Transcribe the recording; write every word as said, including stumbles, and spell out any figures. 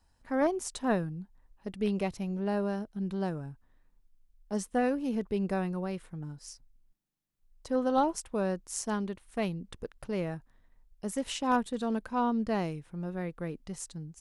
Karen*s tone had been getting lower and lower, as though he had been going away from us, till the last words sounded faint but clear, as if shouted on a calm day from a very great distance.